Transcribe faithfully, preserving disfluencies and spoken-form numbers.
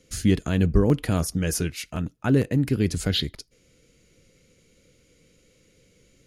wird eine Broadcast Message an alle Endgeräte verschickt.